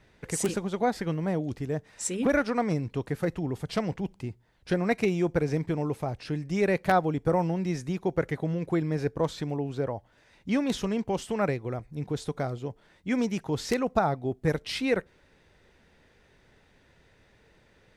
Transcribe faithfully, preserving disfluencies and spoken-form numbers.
Perché sì. questa cosa qua secondo me è utile. Sì. Quel ragionamento che fai tu lo facciamo tutti. Cioè non è che io per esempio non lo faccio, il dire cavoli però non disdico perché comunque il mese prossimo lo userò. Io mi sono imposto una regola in questo caso. Io mi dico se lo pago per circa